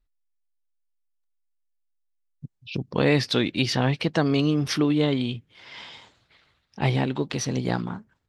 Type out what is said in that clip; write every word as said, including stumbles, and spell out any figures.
Por supuesto. Y, y sabes que también influye allí. Hay algo que se le llama